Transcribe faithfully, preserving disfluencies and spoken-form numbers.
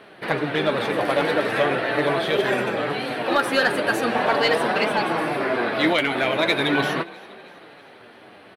Están cumpliendo con ciertos parámetros que son reconocidos en el mundo, ¿no? ¿Cómo ha sido la aceptación por parte de las empresas? Y bueno, la verdad que tenemos